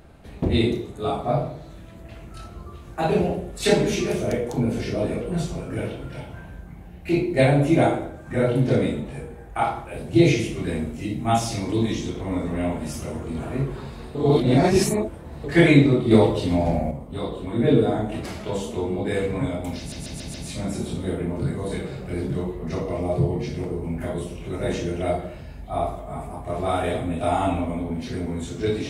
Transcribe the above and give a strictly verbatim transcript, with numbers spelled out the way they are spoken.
E l'A P A abbiamo, siamo riusciti a fare, come faceva Leo, una scuola gratuita che garantirà gratuitamente a dieci studenti, massimo dodici se poi ne troviamo di straordinari, credo di ottimo, di ottimo livello e anche piuttosto moderno nella concezione, nel senso che avremo delle cose, per esempio ho già parlato oggi proprio con un capo strutturale, ci verrà a, a, a parlare a metà anno quando cominceremo con i soggetti.